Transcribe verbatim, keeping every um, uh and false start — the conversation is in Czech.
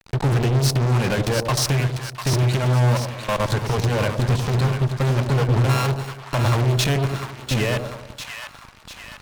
jako vedení sněmovny, takže asi si jenom řekl, že reputačně to úplně jako neuhrál. Pan Havlíček je